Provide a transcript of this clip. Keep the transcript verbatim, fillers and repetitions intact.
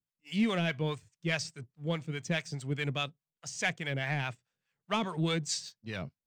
you and I both guessed the one for the Texans within about a second and a half. Robert Woods. Yeah.